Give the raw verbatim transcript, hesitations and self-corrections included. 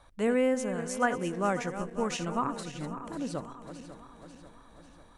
There is a slightly larger proportion of oxygen, that is all.